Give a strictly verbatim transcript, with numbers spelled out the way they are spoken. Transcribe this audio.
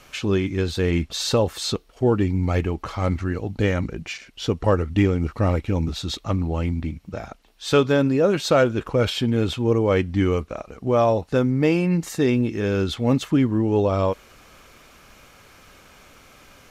actually is a self-supporting mitochondrial damage. So part of dealing with chronic illness is unwinding that. So then the other side of the question is, what do I do about it? Well, the main thing is once we rule out